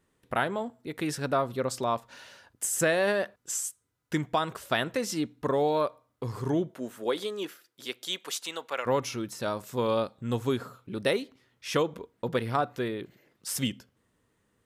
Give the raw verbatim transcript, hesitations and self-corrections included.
Primal, який згадав Ярослав, це стимпанк-фентезі про групу воїнів, які постійно перероджуються в нових людей, щоб оберігати світ.